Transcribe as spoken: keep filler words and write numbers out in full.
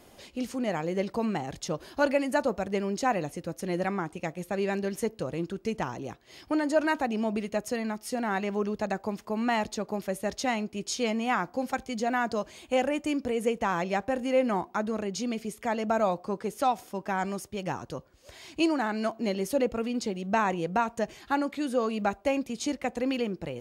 Il funerale del commercio, organizzato per denunciare la situazione drammatica che sta vivendo il settore in tutta Italia. Una giornata di mobilitazione nazionale voluta da Confcommercio, Confesercenti, C N A, Confartigianato e Rete Imprese Italia per dire no ad un regime fiscale barocco che soffoca, hanno spiegato. In un anno, nelle sole province di Bari e Bat hanno chiuso i battenti circa tremila imprese.